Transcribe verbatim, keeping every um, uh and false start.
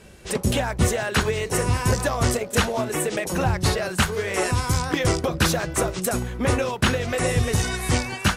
The cocktail waiting, I don't take them all to see me clock shell spraying. Beer buckshot top top, me no play, my name is